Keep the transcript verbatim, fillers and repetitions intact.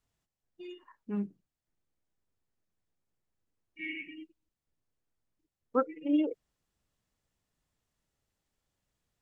مم. بصي،